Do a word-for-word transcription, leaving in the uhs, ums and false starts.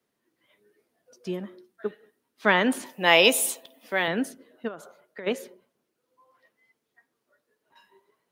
Deanna. Oop. Friends. Nice. Friends. Who else? Grace.